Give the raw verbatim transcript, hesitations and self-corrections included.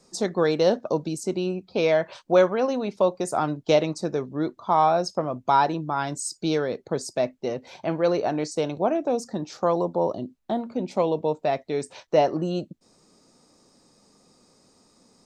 integrative obesity care, where really we focus on getting to the root cause from a body, mind, spirit perspective, and really understanding what are those controllable and uncontrollable factors that lead